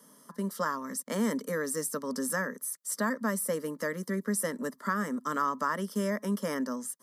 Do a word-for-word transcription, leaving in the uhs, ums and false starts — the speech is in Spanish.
Popping flowers, and irresistible desserts. Start by saving thirty-three percent with Prime on all body care and candles.